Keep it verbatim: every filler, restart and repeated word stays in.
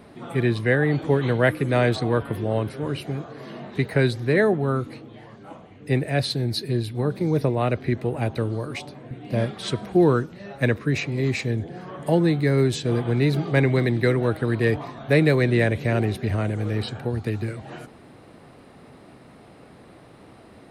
It is very important to recognize the work of law enforcement because their work, in essence, is working with a lot of people at their worst. That support and appreciation only goes so that when these men and women go to work every day, they know Indiana County is behind them and they support what they do.